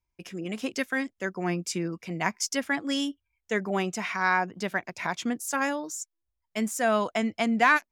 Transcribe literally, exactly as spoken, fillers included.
communicate different. They're going to connect differently. They're going to have different attachment styles. And so, and, and that